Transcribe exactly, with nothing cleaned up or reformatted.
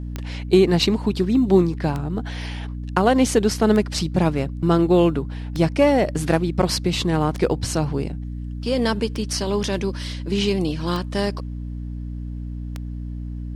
i našim chuťovým buňkám. Ale než se dostaneme k přípravě mangoldu, jaké zdraví prospěšné látky obsahuje? Je nabitý celou řadu výživných látek.